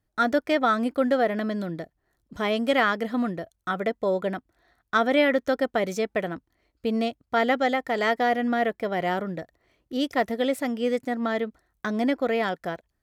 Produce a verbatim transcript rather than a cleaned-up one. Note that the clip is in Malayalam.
അതൊക്കെ വാങ്ങിക്കൊണ്ടു വരണമെന്നുണ്ട്. ഭയങ്കര ആഗ്രഹമുണ്ട് അവിടെ പോകണം, അവരെ അടുത്തൊക്കെ പരിചയപ്പെടണം. പിന്നെ പല പല കലാകാരന്മാരൊക്കെ വരാറുണ്ട്, ഈ കഥകളി സംഗീതജ്ഞർമാരും അങ്ങനെ കുറെ ആൾക്കാർ.